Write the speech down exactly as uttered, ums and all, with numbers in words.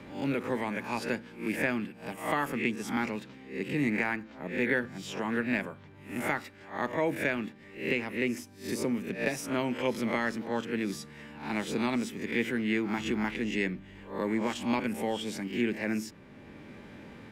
Undercover on the Costa, we found that far from being dismantled, the Kinahan gang are bigger and stronger than ever. In fact, our probe found they have links to some of the best known clubs and bars in Portobellouse and are synonymous with the Glittering U, Matthew Macklin Gym, where we watched mobbing forces and key lieutenants